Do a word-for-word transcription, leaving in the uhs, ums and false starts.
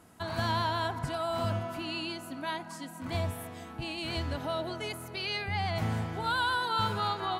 Love, joy, peace, and righteousness in the Holy Spirit. Whoa, whoa, whoa,